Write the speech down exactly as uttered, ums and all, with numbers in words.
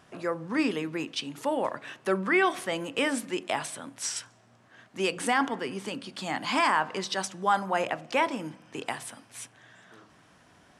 you're really reaching for. The real thing is the essence. The example that you think you can't have is just one way of getting the essence.